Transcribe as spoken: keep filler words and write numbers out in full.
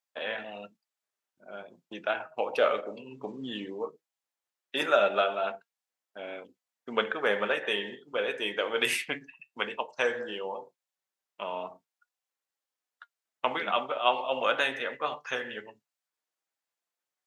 À, ờ, gì ta? Hỗ trợ cũng cũng nhiều á. Ý là là là, ờ, mình cứ về mình lấy tiền, cứ về lấy tiền tại mình đi mình đi học thêm nhiều á. Ờ. Hông biết là ông có ông ông ở đây thì ông có học thêm nhiều hông?